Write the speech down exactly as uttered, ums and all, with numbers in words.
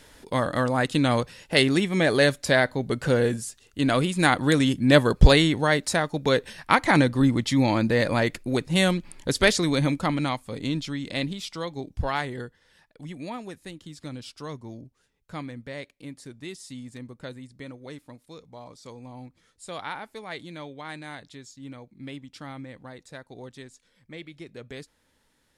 or, or like, you know, hey, leave him at left tackle because, you know, he's not really never played right tackle. But I kind of agree with you on that. Like with him, especially with him coming off an injury, and he struggled prior. One would think he's going to struggle coming back into this season because he's been away from football so long. So I feel like, you know, why not just, you know, maybe try him at right tackle or just maybe get the best.